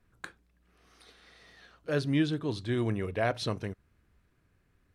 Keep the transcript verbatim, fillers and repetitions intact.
As musicals do when you adapt something